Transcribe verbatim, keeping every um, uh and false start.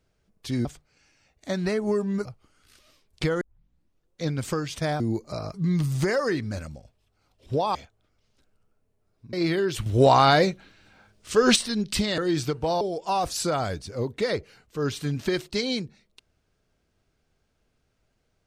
to, and they were carried in the first half uh, very minimal. Why? Here's why. First and ten carries the ball offsides. Okay, first and fifteen.